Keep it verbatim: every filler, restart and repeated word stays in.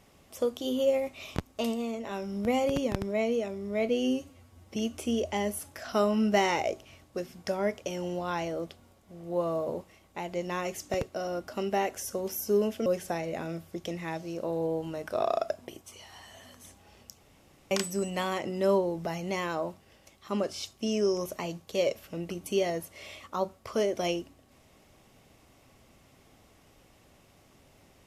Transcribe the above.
Toki here, and I'm ready, I'm ready, I'm ready. B T S comeback with Dark and Wild. Whoa, I did not expect a comeback so soon. I'm so excited, I'm freaking happy. Oh my god, B T S. I do not know by now how much feels I get from B T S. I'll put like